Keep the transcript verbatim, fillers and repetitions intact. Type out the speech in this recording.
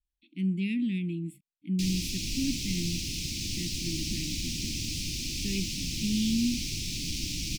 and their learnings, and when you support them, that's when the gratitude comes. So it's being